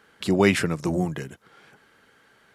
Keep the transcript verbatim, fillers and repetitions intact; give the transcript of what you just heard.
evacuation of the wounded.